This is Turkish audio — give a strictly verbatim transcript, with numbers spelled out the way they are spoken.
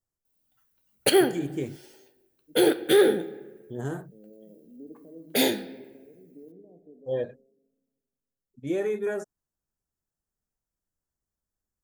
iki iki. Aha. Evet. Diğeri biraz